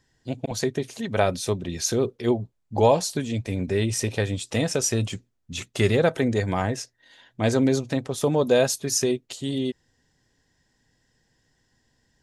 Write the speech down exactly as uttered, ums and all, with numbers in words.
um conceito equilibrado sobre isso. Eu, eu gosto de entender e sei que a gente tem essa sede de querer aprender mais, mas ao mesmo tempo eu sou modesto e sei que